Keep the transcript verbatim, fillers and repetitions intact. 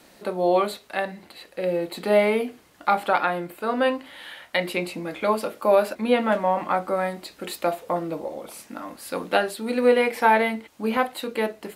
the walls, and uh, today, after I'm filming and changing my clothes, of course, me and my mom are going to put stuff on the walls now. So that's really really exciting. We have to get the